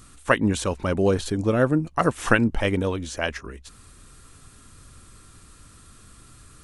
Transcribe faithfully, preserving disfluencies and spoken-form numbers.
frighten yourself, my boy, said Glenarvan. Our friend Paganel exaggerates.